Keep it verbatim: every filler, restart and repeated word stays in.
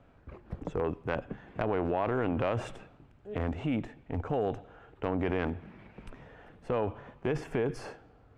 So that, that way water and dust and heat and cold don't get in. So this fits